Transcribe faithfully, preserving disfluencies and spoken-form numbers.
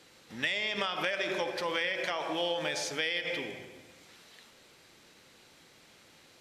Nema velikog čoveka u ovome svetu